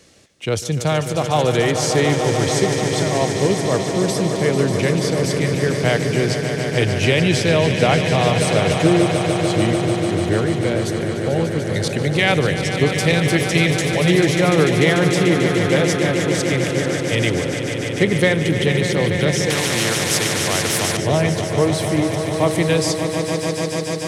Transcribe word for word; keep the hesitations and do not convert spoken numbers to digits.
Just in time for the holidays, save over sixty percent off both of our personally tailored Genucel skincare packages at Genucel dot com slash group, so you can do the very best at all of your Thanksgiving gatherings. Look ten, fifteen, twenty years younger, guaranteed with the best natural skincare anywhere. Take advantage of Genucel's best sale of the year and say goodbye to fine lines, crow's feet, puffiness,